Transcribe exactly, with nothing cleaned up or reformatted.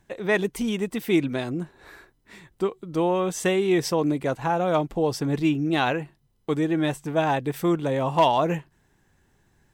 väldigt tidigt i filmen då, då säger Sonic att här har jag en påse med ringar och det är det mest värdefulla jag har.